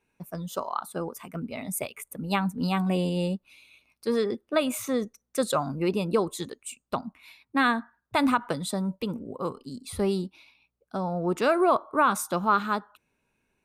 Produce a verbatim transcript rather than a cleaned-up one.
分手啊，所以我才跟别人 sex， 怎么样怎么样嘞，就是类似这种有一点幼稚的举动。那但他本身并无恶意，所以呃，我觉得 Ross 的话，他